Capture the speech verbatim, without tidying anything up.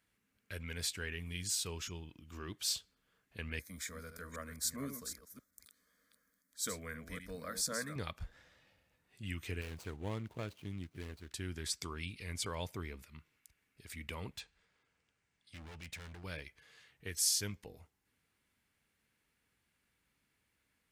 administrating these social groups and making sure that they're running smoothly. So when people are signing up, you could answer one question, you could answer two, there's three, answer all three of them. If you don't, you will be turned away. It's simple.